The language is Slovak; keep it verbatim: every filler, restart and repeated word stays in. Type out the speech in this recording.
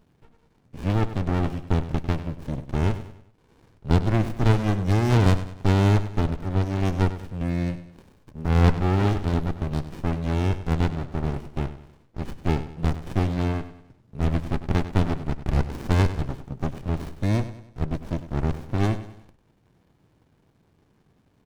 životne dôležité pre každú cirkev. Na druhej strane nie je ľahké ten evangelizačný náboj alebo to nadšenie a nadmotorovať to ešte nadšeniu mali to pretaviť do praxe a do skutočnosti, aby cirkvi rostli.